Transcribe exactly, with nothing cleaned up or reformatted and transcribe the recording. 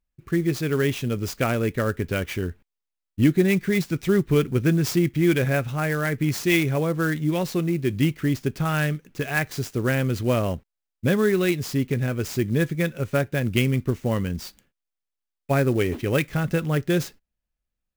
previous iteration of the Skylake architecture. You can increase the throughput within the C P U to have higher I P C, however, you also need to decrease the time to access the RAM as well. Memory latency can have a significant effect on gaming performance. By the way, if you like content like this,